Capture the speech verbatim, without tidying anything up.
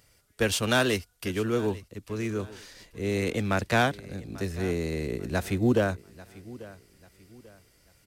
personales que yo luego he podido eh, enmarcar desde la figura